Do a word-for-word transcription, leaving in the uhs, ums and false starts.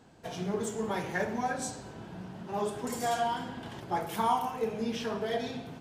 Did you notice where my head was when I was putting that on? My collar and leash are ready.